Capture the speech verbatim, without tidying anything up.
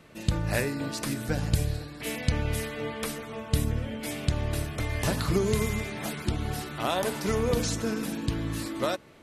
Hij is niet weg. Ik gloei aan het troosten.